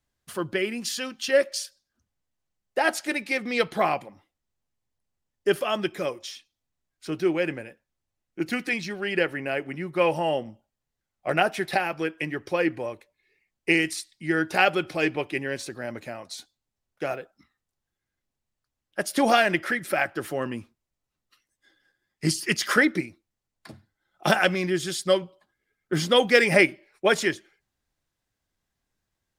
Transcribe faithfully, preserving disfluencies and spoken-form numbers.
for bathing suit chicks, that's going to give me a problem if I'm the coach. So, dude, wait a minute. The two things you read every night when you go home are not your tablet and your playbook. It's your tablet, playbook, and your Instagram accounts. Got it. That's too high on the creep factor for me. It's it's creepy. I, I mean, there's just no, there's no getting, hey, watch this.